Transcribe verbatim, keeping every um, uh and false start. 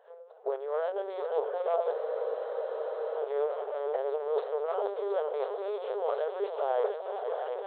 When your enemy is looking up at you and surround you and besiege you on every side,